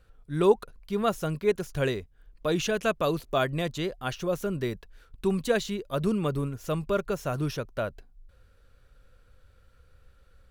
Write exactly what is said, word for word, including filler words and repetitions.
लोक किंवा संकेतस्थळे पैशाचा पाऊस पाडण्याचे आश्वासन देत तुमच्याशी अधूनमधून संपर्क साधू शकतात.